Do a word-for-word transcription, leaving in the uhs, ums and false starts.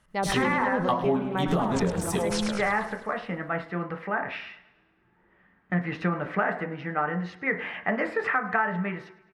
Now, you just ask the question, am I still in the flesh? And if you're still in the flesh, that means you're not in the spirit. And this is how God has made us